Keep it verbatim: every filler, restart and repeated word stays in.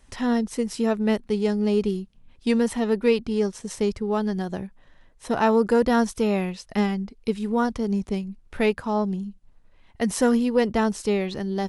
time since you have met the young lady. You must have a great deal to say to one another. So I will go downstairs, and, if you want anything, pray call me." And so he went downstairs and left